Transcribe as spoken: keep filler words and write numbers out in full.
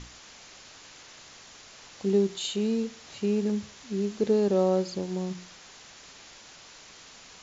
включи фильм игры разума